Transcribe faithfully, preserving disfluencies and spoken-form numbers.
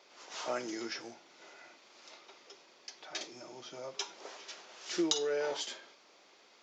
unusual. Tighten those up. Tool rest.